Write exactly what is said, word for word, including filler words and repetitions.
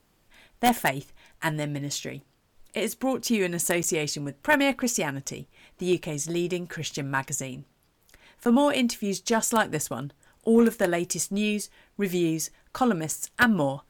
their faith and their ministry. It is brought to you in association with Premier Christianity, the U K's leading Christian magazine. For more interviews just like this one, all of the latest news, reviews, columnists and more,